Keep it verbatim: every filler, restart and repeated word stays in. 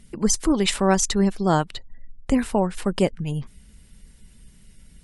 It was foolish for us to have loved. Therefore forget me.